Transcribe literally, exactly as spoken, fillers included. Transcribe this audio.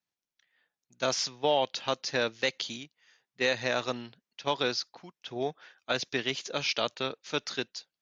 Das Wort hat Herr Vecchi, der Herrn Torres Couto als Berichterstatter vertritt.